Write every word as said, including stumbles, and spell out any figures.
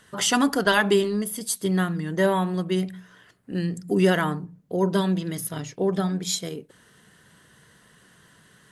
Akşama kadar beynimiz hiç dinlenmiyor. Devamlı bir ım, uyaran, oradan bir mesaj, oradan bir şey.